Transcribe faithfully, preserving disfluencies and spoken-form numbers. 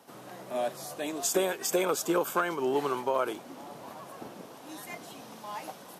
Uh, stainless, Stain, stainless steel frame with aluminum body. He said she might.